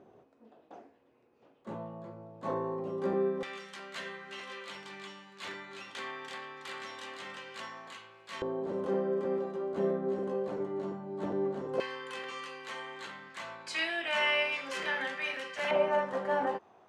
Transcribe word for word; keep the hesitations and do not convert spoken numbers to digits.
Today was gonna be the day that they're gonna